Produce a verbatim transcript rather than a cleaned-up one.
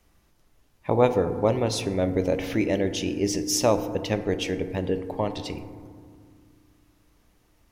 However, one must remember that free energy is itself a temperature-dependent quantity.